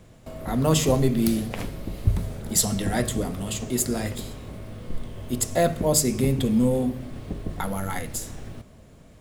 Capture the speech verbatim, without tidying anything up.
I'm not sure, maybe it's on the right way. I'm not sure. It's like it helps us again to know our rights.